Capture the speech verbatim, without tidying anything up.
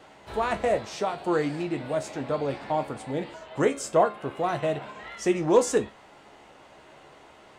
Flathead shot for a needed Western double A conference win. Great start for Flathead. Sadie Wilson